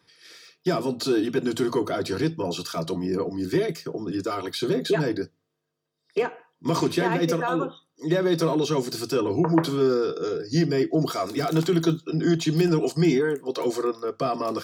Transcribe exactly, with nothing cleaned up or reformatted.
Ja, want uh, je bent natuurlijk ook uit je ritme als het gaat om je, om je werk, om je dagelijkse werkzaamheden. Ja. ja. Maar goed, jij, ja, weet er alles, jij weet er alles over te vertellen. Hoe moeten we uh, hiermee omgaan? Ja, natuurlijk een, een uurtje minder of meer, want over een paar maanden